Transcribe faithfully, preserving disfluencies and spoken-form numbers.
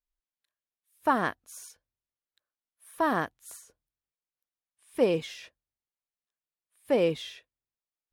fats, fats, fish, fish.